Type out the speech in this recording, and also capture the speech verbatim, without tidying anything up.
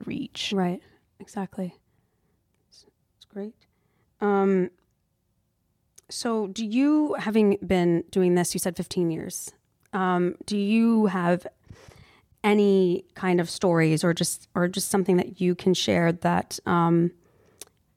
reach. Right. Exactly. It's, it's great. Um, so do you, having been doing this, you said fifteen years, um, do you have any kind of stories or just, or just something that you can share that, um,